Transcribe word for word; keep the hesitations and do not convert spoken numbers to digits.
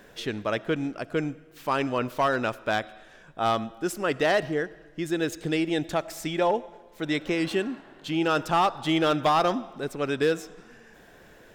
but I couldn't I couldn't find one far enough back. Um, this is my dad here. He's in his Canadian tuxedo for the occasion. Jean on top, jean on bottom. That's what it is.